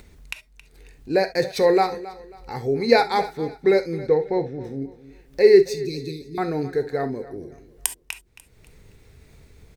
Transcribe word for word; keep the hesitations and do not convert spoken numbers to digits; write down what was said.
Le etsɔ la, ahom ya aƒo kple ŋdɔ ƒe ʋuʋu eye tsidzedze manɔ ŋkekea me o.